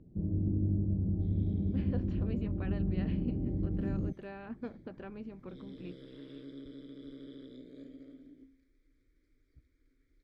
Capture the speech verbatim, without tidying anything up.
Otra misión para el viaje. Otra, otra, otra misión por cumplir.